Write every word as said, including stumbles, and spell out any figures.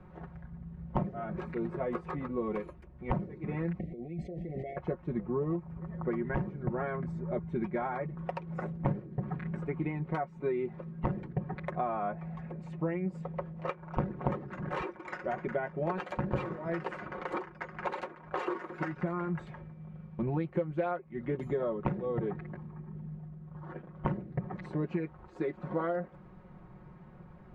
Uh, so this is how you speed load it. You have to stick it in. The links aren't going to match up to the groove, but you're matching the rounds up to the guide. Stick it in past the uh, springs. Back it back once, twice, three times. When the link comes out, you're good to go. It's loaded. Switch it, safety fire.